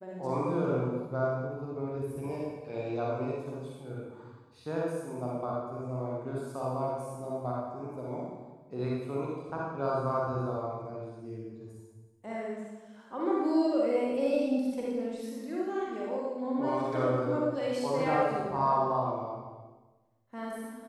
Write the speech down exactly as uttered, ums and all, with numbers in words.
bence. Onu diyorum. Ben burada böyle seni e, yapmaya çalışmıyorum. Şey açısından baktığın zaman, göz sağlığı açısından baktığın zaman elektronik kitap biraz daha dezavantajlı diyebiliriz. Evet. Ama bu e, e-ink teknolojisi diyorlar ya, o normal Onu kitap gördüm. okumakla O eşdeğer birazcık diyorlar. pahalı ama. Ha,